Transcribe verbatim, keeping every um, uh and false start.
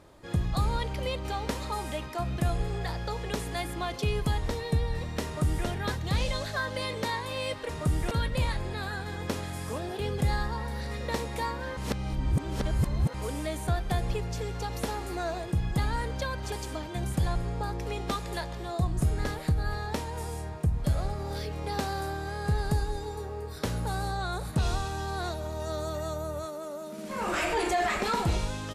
អូនគ្មានកំហុសដែលក៏ប្រងដាក់ទោសមនុស្សស្នេហ៍ស្មើជីវិតអូនរស់រាល់ថ្ងៃដងហើមានថ្ងៃប្រពន្ធរស់អ្នកណាគង់រៀមរាដល់កាអូននៅសល់តែភាពឈឺចាប់សាមញ្ញដានចោតចិត្តច្បាស់នឹងស្លាប់បើគ្មានបងថ្នាក់ធ្នមស្នេហាដូចដើមម៉ែឃើញ